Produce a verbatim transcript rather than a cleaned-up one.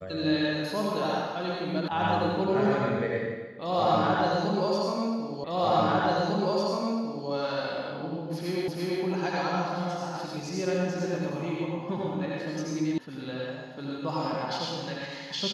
الحصان ده حوالي كم العدد ده أعلى كله. من الباقي، آه صح؟ العدد ده كله أصلًا و آه العدد ده كله أصلًا و وبوفيه وبوفيه وكل حاجة قعدنا خمس ساعات في الجزيرة، الجزيرة كانت رهيبة ونلاقي خمسين جنيه في ال في البحر يعني على الشط هناك الشط